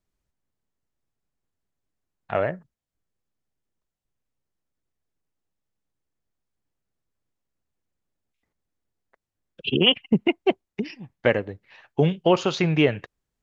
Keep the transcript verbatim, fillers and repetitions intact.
A ver. ¿Qué? Espérate. Un oso sin dientes.